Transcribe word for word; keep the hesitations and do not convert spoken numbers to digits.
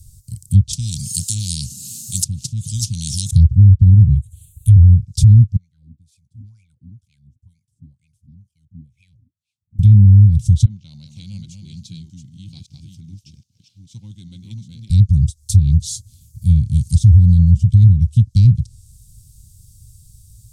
i tiden, og der er en traktat, russerne i høj grad bruger stadigvæk, der var tanken jo det centrale udgangspunkt for en fremdriv her. På den måde, at for eksempel, da amerikanerne skulle indtage en by i Irak, der hed Fallujah, så rykkede man ind med Abrams tanks, øh, og så havde man nogle soldater, der gik bagved